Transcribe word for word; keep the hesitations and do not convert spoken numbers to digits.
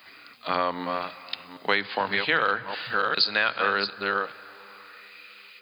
um, uh, waveform here, here is an or is there